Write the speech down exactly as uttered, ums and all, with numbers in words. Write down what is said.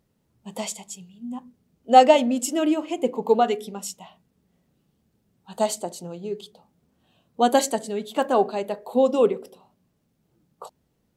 私たちみんな長い道のりを経てここまで来ました。私たちの勇気と、私たちの生き方を変えた行動力と、